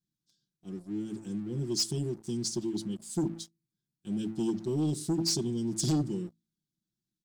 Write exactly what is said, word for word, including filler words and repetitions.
out of wood, and one of his favorite things to do is make fruit, and there'd be a bowl of fruit sitting on the table,